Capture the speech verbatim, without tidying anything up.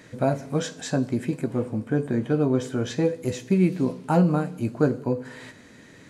Paz os santifique por completo y todo vuestro ser, espíritu, alma y cuerpo